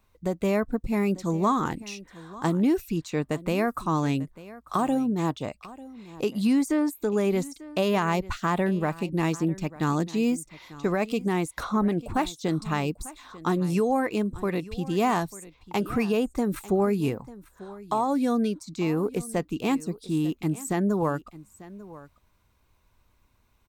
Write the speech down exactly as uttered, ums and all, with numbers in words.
that they are preparing to launch a new feature that they are calling Auto Magic. It uses the latest A I pattern recognizing technologies to recognize common question types on your imported P D Fs and create them for you. All you'll need to do is set the answer key and send the work